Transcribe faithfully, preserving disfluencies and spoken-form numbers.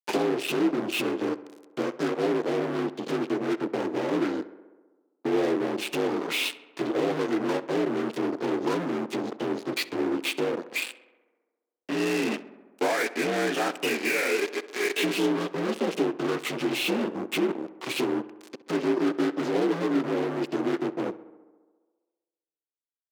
Carl Sagan said that, that in all, all of the things that make up our body, we're all one stars. And all of them are elements of a remnant of, of exploded stars. Mm, right, yeah, exactly, yeah. So, so and that's also a connection to the sun, too. So, because it, it, it's all the heavy elements that make up our